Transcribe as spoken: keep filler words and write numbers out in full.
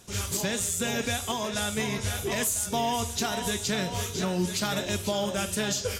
فزه به عالمی اثبات کرده که نوکر عبادتش